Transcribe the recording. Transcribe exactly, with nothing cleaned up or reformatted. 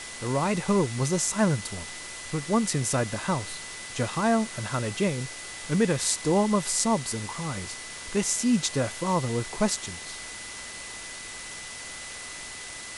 The ride home was a silent one, but once inside the house, Jehiel and Hannah Jane, amid a storm of sobs and cries, besieged their father with questions.